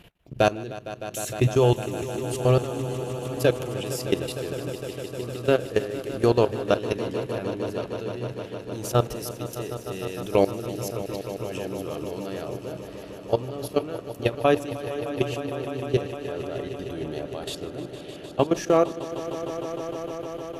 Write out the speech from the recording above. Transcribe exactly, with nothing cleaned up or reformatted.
Ben de sıkıcı olduğunu sonra çok projesi geliştirdim. Burada da e, yol ortalarıyla kendimiz yaptığı insan tespiti e, drone bir insan tespiti projemiz vardı, ona yaptım. Ondan sonra yapay zekayı peşinde biraz daha ilgi duymaya başladım. Ama şu an